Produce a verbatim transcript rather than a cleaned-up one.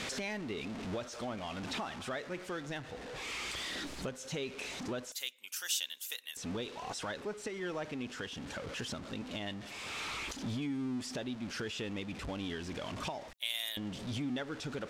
understanding what's going on in the times, right? Like, for example, let's take let's take nutrition and fitness and weight loss, right? Let's say you're like a nutrition coach or something, and you studied nutrition maybe twenty years ago in college, and you never took it